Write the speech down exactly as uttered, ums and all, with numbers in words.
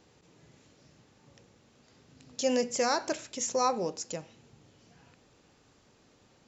кинотеатр в кисловодске